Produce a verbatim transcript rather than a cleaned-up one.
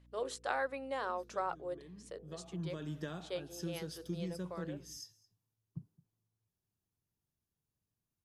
No starving now, Trotwood, said Mister Dick, shaking hands with me in the corner.